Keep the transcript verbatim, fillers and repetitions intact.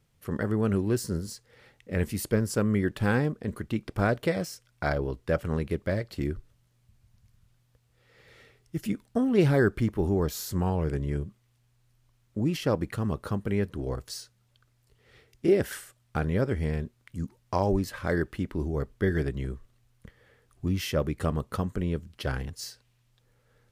from everyone who listens. And if you spend some of your time and critique the podcast, I will definitely get back to you. If you only hire people who are smaller than you, we shall become a company of dwarfs. If, on the other hand, you always hire people who are bigger than you, we shall become a company of giants.